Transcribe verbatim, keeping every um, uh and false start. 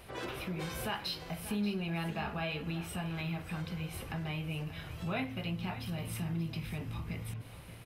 Through such a seemingly roundabout way, we suddenly have come to this amazing work that encapsulates so many different pockets.